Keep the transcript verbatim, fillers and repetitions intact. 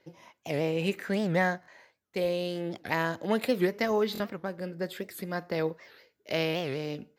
É Reclaim, né. Tem, ah, uma que eu vi até hoje na propaganda da Trixie Mattel, eh